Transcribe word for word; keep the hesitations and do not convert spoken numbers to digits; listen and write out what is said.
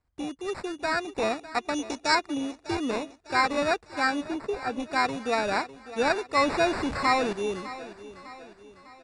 टीपू सुल्तान के अपन पिताक नियुक्ति में कार्यरत फ्रांसीसी अधिकारी द्वारा रण कौशल सिखाओल गेल।